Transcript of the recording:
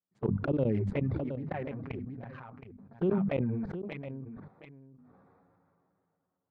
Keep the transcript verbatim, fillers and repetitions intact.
สุดก็เลยเป็นทีมวิจัยอังกฤษนะครับซึ่งเป็นซึ่งเป็นเป็น